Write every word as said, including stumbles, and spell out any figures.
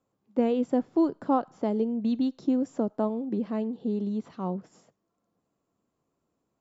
there is a food court selling B B Q Sotong behind Halley's house